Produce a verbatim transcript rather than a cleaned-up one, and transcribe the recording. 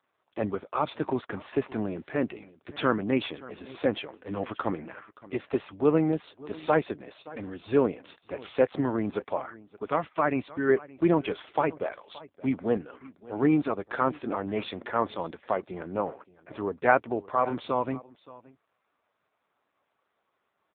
And with obstacles consistently impending, determination is essential in overcoming them. It's this willingness, decisiveness, and resilience that sets Marines apart. With our fighting spirit, we don't just fight battles, we win them. Marines are the constant our nation counts on to fight the unknown. And through adaptable problem solving,